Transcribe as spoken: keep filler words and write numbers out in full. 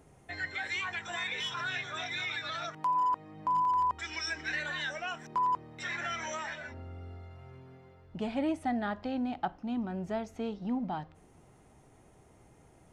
गहरे सन्नाटे ने अपने मंजर से यूं बात